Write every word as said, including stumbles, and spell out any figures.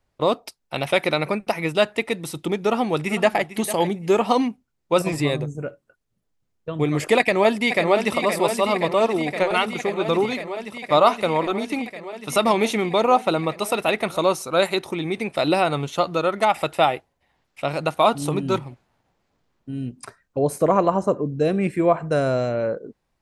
روت، انا فاكر انا كنت احجز لها التيكت ب ستمية درهم، والدتي دفعت تسعمية درهم يا وزن نهار زياده. ازرق، يا نهار والمشكله كان والدي كان والدي خلاص وصلها المطار وكان عنده شغل ضروري، فراح كان وراه ميتنج، فسابها ومشي من بره. فلما اتصلت عليه كان خلاص رايح يدخل الميتنج، فقال لها انا مش هقدر ارجع فادفعي، فدفعوها تسعمية امم درهم. امم هو الصراحه اللي حصل قدامي في واحده